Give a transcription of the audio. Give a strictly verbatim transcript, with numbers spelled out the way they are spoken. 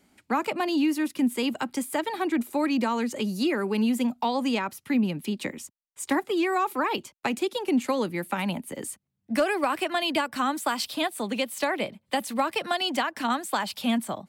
Rocket Money users can save up to seven hundred forty dollars a year when using all the app's premium features. Start the year off right by taking control of your finances. Go to rocketmoney.com slash cancel to get started. That's rocketmoney.com slash cancel.